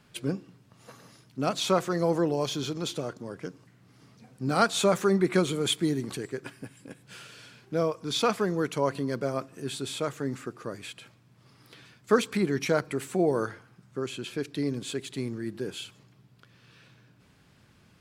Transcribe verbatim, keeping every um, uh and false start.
not suffering over losses in the stock market, not suffering because of a speeding ticket. No, the suffering we're talking about is the suffering for Christ. First Peter chapter four, verses fifteen and sixteen read this.